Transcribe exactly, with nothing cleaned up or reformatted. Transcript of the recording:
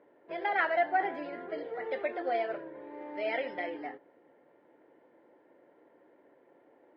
എന്നാൽ അവരെ പോലെ ജീവിതത്തിൽ ഒറ്റപ്പെട്ടു പോയവർ വേറെ ഉണ്ടായില്ല.